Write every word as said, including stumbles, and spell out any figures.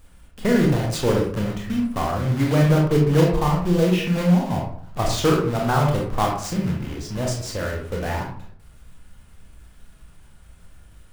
Carry that sort of thing too far and you end up with no population at all. A certain amount of proximity is necessary for that.